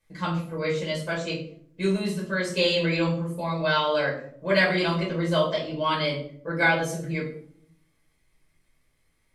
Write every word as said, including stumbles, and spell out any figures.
come to fruition, especially if you lose the first game or you don't perform well or whatever, you don't get the result that you wanted, regardless of who you're